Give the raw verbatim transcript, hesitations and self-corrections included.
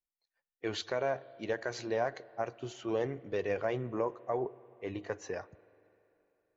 Euskara irakasleak hartu zuen bere gain blog hau elikatzea.